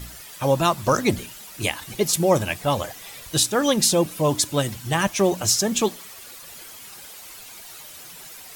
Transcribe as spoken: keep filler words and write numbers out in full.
How about burgundy? Yeah, it's more than a color. The Sterling soap folks blend natural, essential